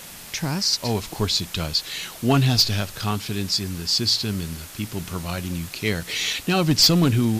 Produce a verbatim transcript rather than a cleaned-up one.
Trust? Oh, of course it does. One has to have confidence in the system and the people providing you care. Now, if it's someone who